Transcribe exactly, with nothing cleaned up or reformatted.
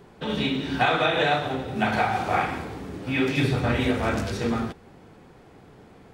Baada ya hapo nakaa hapana. Hiyo hiyo safari hapana, nasema